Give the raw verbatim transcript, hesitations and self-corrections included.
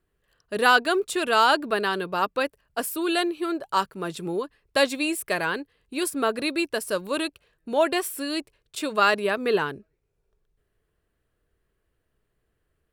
راگم چھُ راگ بناونہٕ باپتھ اصوٗلن ہُنٛد اکھ مجموعہ تجویز کران یُس مغربی تصوُرٕکۍ موڈس سۭتۍ چھُ واریاہ مِلان۔